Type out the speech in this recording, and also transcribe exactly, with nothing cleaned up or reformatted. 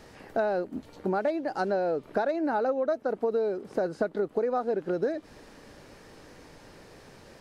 மழை அந்த கரையின் அளவோட தற்போது சற்று குறைவாக இருக்கிறது.